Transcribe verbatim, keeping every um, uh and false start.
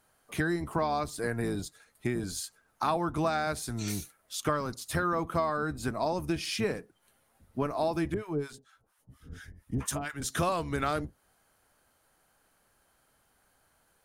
Karrion Kross and his his hourglass and Scarlett's tarot cards and all of this shit, when all they do is, your time has come and I'm